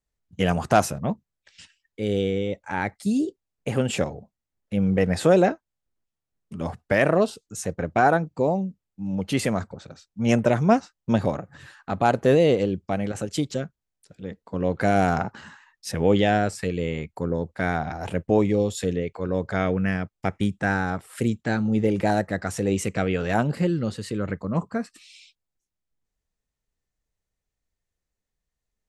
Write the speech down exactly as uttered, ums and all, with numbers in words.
y la mostaza, ¿no? Eh, aquí es un show. En Venezuela, los perros se preparan con muchísimas cosas. Mientras más, mejor. Aparte del pan y la salchicha, se le coloca cebolla, se le coloca repollo, se le coloca una papita frita muy delgada que acá se le dice cabello de ángel, no sé si lo reconozcas.